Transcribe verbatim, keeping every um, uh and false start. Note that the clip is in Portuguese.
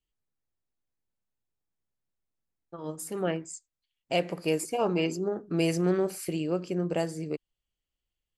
Nossa, mas é porque assim, ó, mesmo, mesmo no frio aqui no Brasil,